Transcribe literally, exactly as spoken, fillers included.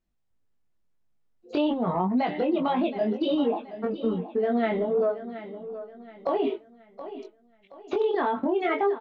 จริงเหรอแบบไม่ใช่มาเห็นบางที่อ่ะอืมอืมเรื่องงานเรื่องรถโอ้ยจริงเหรอเฮ้ยนาต้อง